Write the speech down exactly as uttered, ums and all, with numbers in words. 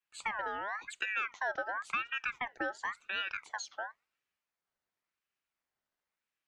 Somebody who has been located in several different places created this one.